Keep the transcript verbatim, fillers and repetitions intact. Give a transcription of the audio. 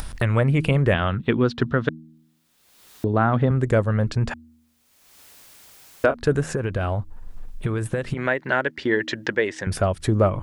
And when he came down, it was to prevent allow him the government and up to the citadel. It was that he might not appear to debase himself too low.